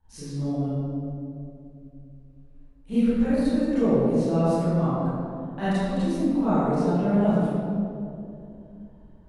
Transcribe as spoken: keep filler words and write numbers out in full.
said Norman. He proposed to withdraw his last remark, and to put his inquiries under another form.